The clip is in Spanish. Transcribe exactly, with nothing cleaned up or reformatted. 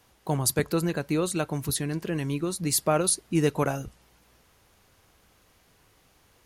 Como aspectos negativos la confusión entre enemigos, disparos y decorado.